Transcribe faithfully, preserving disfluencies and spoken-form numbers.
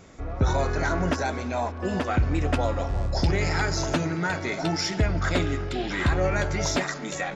به خاطر همون زمینا اونور میره بالا، کوره هست ظلمته، خورشیدم خیلی دوره، حرارتش یخ میزنه.